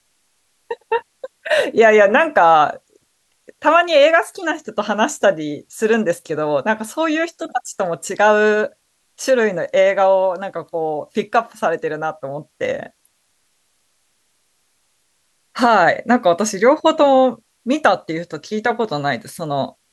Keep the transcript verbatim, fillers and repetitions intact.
いやいや、なんか、たまに映画好きな人と話したりするんですけど、なんかそういう人たちとも違う種類の映画をなんかこう、ピックアップされてるなと思って、はい。なんか私、両方とも見たっていう人聞いたことないです。その、